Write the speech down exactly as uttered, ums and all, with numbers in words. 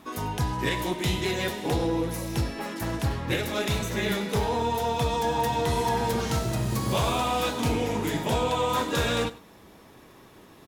de copii de nepoți, de părinți neîntorși, vadului vadă.